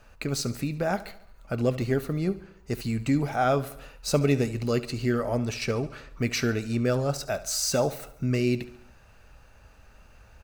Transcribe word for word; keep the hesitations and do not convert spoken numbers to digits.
give us some feedback. I'd love to hear from you. If you do have somebody that you'd like to hear on the show, make sure to email us at selfmade